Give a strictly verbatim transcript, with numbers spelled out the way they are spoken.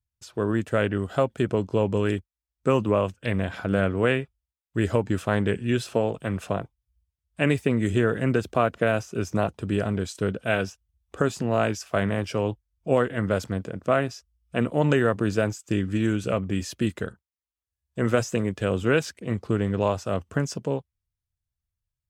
where we try to help people globally build wealth in a halal way. We hope you find it useful and fun. Anything you hear in this podcast is not to be understood as personalized financial or investment advice and only represents the views of the speaker. Investing entails risk, including loss of principal.